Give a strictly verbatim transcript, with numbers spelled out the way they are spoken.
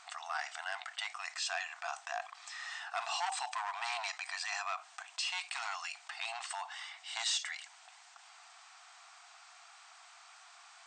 for life, and I'm particularly excited about that. I'm hopeful for Romania because they have a particularly painful history